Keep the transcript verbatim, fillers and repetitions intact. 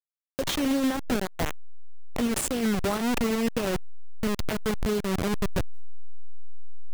But you knew nothing of that, and the same one dreary day seemed every day and every day.